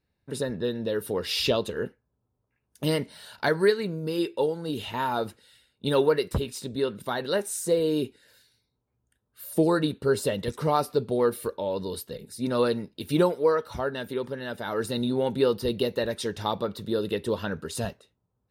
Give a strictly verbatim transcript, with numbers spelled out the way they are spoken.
percent then therefore shelter. And I really may only have, you know, what it takes to be able to provide, let's say, forty percent across the board for all those things, you know, and if you don't work hard enough, you don't put enough hours, then you won't be able to get that extra top up to be able to get to one hundred percent.